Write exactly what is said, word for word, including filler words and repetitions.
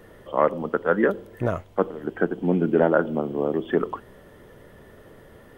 الأسعار لمدة تالية. نعم. الفترة اللي فاتت منذ اندلاع الأزمة الروسية الأوكرانية